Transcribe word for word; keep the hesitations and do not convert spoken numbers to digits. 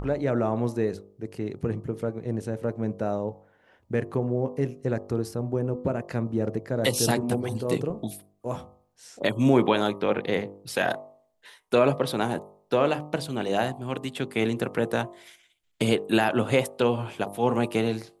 película y hablábamos de eso, de que, por ejemplo, en frag- en esa de Fragmentado, ver cómo el, el actor es tan bueno para cambiar de carácter de un momento a Exactamente. otro. Uf, Oh, es- es muy buen actor. Eh, o sea, todos los personajes, todas las personalidades, mejor dicho, que él interpreta, eh, la- los gestos, la forma en que él